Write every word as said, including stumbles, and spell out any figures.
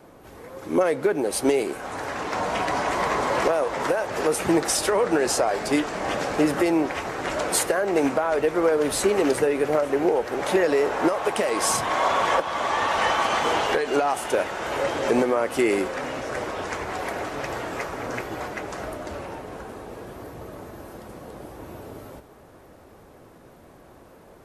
My goodness me. Well, that was an extraordinary sight. He, he's been standing bowed everywhere we've seen him as though he could hardly walk, and clearly not the case. Great laughter in the marquee.